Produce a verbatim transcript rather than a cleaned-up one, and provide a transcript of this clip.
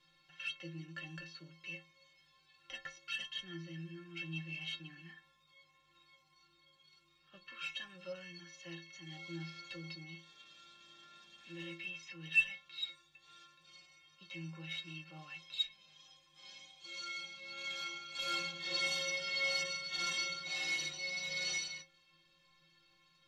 w sztywnym kręgosłupie, tak sprzeczna ze mną, że niewyjaśniona. Opuszczam wolno serce na dno studni, by lepiej słyszeć i tym głośniej wołać.